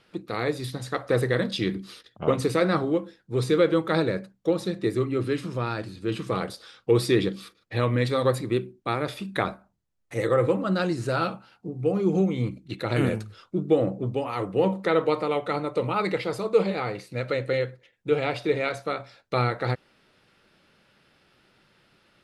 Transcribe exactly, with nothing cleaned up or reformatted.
capitais, isso nas capitais é garantido. Quando Ah, você sai na rua, você vai ver um carro elétrico, com certeza. Eu, eu vejo vários, vejo vários. Ou seja, realmente é um negócio que veio para ficar. É, agora vamos analisar o bom e o ruim de carro elétrico. hum, O bom, o bom, ah, o bom é que o cara bota lá o carro na tomada e gasta só dois reais, né? Pra, pra, dois reais, três reais para